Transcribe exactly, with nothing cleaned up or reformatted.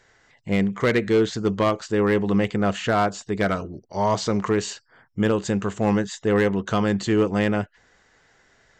And credit goes to the Bucks. They were able to make enough shots. They got an awesome Chris Middleton performance. They were able to come into Atlanta